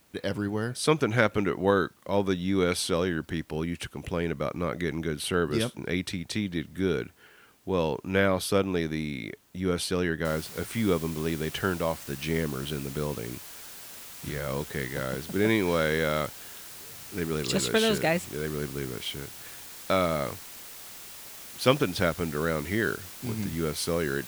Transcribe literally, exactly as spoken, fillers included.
everywhere. Something happened at work. All the U S cellular people used to complain about not getting good service, yep. and A T T did good. Well, now suddenly the U S cellular guys, a few of them believe they turned off the jammers in the building. Yeah, okay, guys. But anyway, uh, they really believe Just that for those shit. guys. Yeah, they really believe that shit. Uh, something's happened around here with mm-hmm. the U S cellular. It,